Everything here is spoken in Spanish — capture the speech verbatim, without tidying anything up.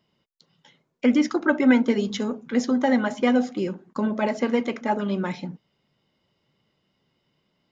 El disco propiamente dicho resulta demasiado frío como para ser detectado en la imagen.